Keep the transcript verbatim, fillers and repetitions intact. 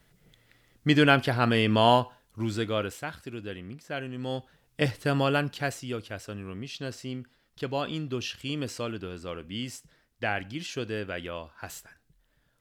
میدونم که همه ما روزگار سختی رو داریم میگذرونیم و احتمالاً کسی یا کسانی رو میشناسیم که با این دشخیم سال دو هزار و بیست درگیر شده و یا هستن.